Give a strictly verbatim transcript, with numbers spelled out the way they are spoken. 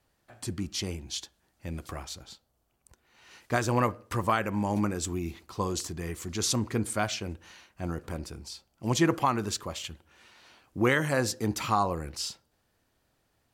to be changed in the process. Guys, I want to provide a moment as we close today for just some confession and repentance. I want you to ponder this question. Where has intolerance